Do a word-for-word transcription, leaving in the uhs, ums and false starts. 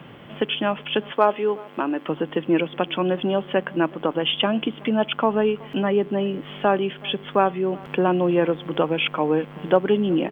stycznia w Przedsławiu. Mamy pozytywnie rozpatrzony wniosek na budowę ścianki spinaczkowej na jednej z sali w Przedsławiu. Planuję rozbudowę szkoły w Dobryninie.